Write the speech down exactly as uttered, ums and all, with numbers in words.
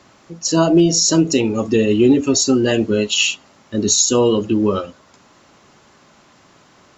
It taught me something of the universal language and the soul of the world.